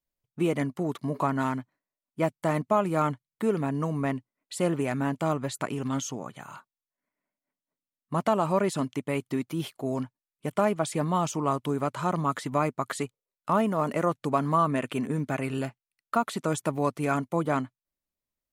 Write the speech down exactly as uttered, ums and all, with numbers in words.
vieden puut mukanaan, jättäen paljaan kylmän nummen selviämään talvesta ilman suojaa. Matala horisontti peittyi tihkuun, ja taivas ja maa sulautuivat harmaaksi vaipaksi ainoan erottuvan maamerkin ympärille, kaksitoistavuotiaan pojan